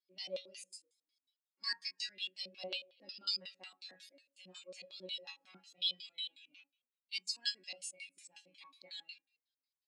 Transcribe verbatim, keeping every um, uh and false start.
that it was not to do anything, but it, the moment felt perfect, and I was able to do that conversation for you. It's one of the best things that we have done.